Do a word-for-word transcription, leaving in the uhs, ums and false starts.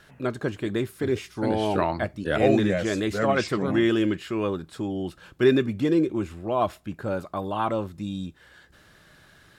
Not to cut you, Cake, they finished strong, finished strong. at the yeah. end oh, of the yes. gen. They Very started strong. to really mature the tools. But in the beginning, it was rough because a lot of the